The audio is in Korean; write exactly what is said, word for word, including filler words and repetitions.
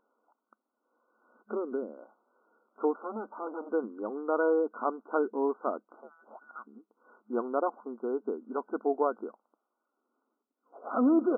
그런데 조선에 파견된 명나라의 감찰 의사 명나라 황제에게 이렇게 보고하지요. 황제!